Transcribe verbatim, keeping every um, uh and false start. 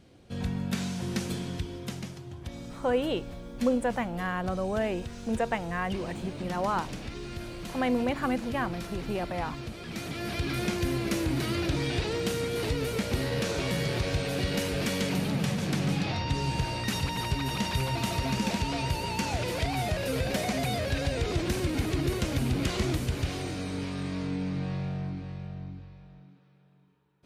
เฮ้ยมึงจะแต่งงานแล้วนะเว้ยมึงจะแต่งงานอยู่อาทิตย์นี้แล้วอะทำไมมึงไม่ทำให้ทุกอย่างมันเคลียร์ไปอะ